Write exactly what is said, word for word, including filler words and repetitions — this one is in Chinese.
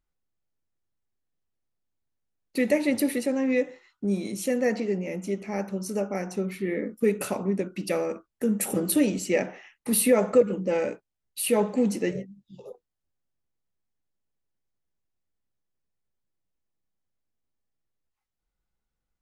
对，但是就是相当于你现在这个年纪，他投资的话，就是会考虑的比较更纯粹一些，不需要各种的需要顾及的因素。